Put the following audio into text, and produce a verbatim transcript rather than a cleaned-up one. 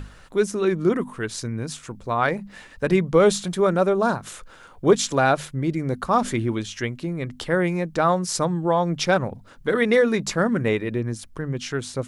exquisitely ludicrous in this reply that he burst into another laugh, which laugh, meeting the coffee he was drinking and carrying it down some wrong channel, very nearly terminated in his premature suffocation.